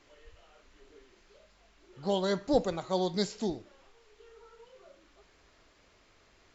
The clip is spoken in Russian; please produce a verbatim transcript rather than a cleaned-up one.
голые попы на холодный стул